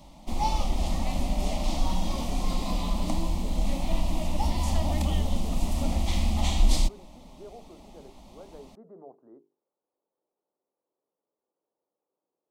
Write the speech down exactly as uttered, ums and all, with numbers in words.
Zéro Covid avec Suez a été démantelé.